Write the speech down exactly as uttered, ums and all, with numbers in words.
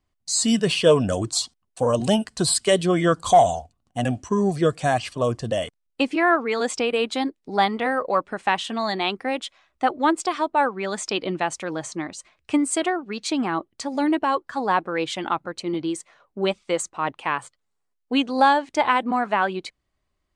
See the show notes for a link to schedule your call and improve your cash flow today. If you're a real estate agent, lender, or professional in Anchorage that wants to help our real estate investor listeners, consider reaching out to learn about collaboration opportunities with this podcast. We'd love to add more value to